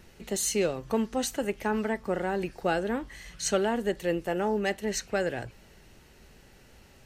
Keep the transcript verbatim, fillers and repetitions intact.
Habitació composta de cambra, corral i quadra, solar de trenta-nou metres quadrats.